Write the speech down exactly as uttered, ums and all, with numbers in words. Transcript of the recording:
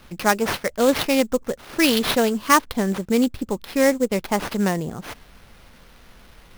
The Druggist for illustrated booklet free showing halftones of many people cured with their testimonials.